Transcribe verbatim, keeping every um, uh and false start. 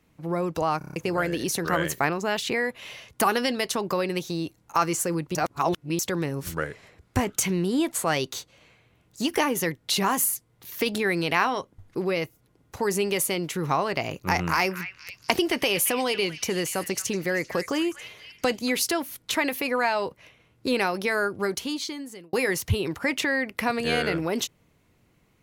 roadblock like they were right, in the Eastern right. Conference Finals last year. Donovan Mitchell going to the Heat obviously would be a Easter move. Right. But to me, it's like you guys are just figuring it out with Porzingis and Jrue Holiday. Mm-hmm. I, I I think that they assimilated to the Celtics team very quickly, but you're still f- trying to figure out, you know, your rotations and where's Peyton Pritchard coming yeah. in and when.